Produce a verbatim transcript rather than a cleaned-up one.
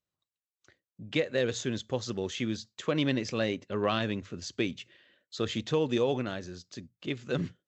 get there as soon as possible. She was twenty minutes late arriving for the speech. So she told the organizers to give them